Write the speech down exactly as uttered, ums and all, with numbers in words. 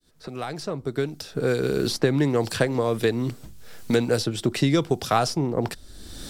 Sådan langsomt begyndt øh, stemningen omkring mig at vende. Men altså, hvis du kigger på pressen om